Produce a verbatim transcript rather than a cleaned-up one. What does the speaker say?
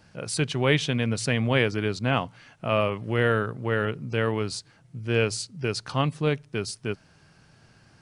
uh, situation in the same way as it is now, uh, where where there was this this conflict, this this